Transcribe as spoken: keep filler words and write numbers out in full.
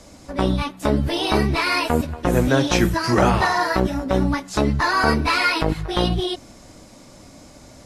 And I'm not your bra.